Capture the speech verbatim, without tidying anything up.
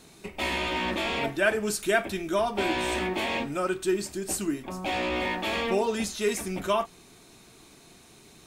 My daddy was Captain Garbage, not a tasted sweet. Police chasing cops.